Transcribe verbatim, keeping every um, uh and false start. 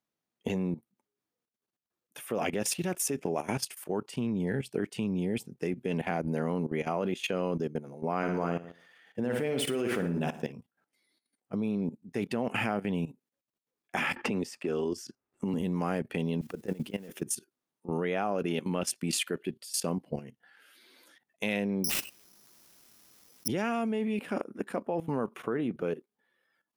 in for I guess you'd have to say the last fourteen years, thirteen years that they've been had in their own reality show. They've been in the limelight, and they're famous really for nothing. I mean, they don't have any acting skills, in my opinion. But then again, if it's reality, it must be scripted to some point. And yeah, maybe a couple of them are pretty, but